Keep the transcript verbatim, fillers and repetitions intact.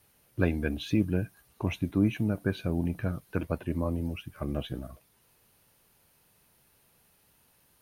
La Invencible constitueix una peça única del patrimoni musical nacional.